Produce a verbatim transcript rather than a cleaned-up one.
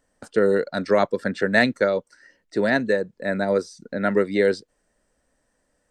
after Andropov and Chernenko to end it, and that was a number of years